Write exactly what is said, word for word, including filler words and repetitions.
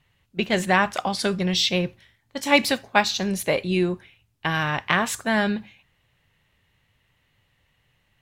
because that's also going to shape the types of questions that you uh, ask them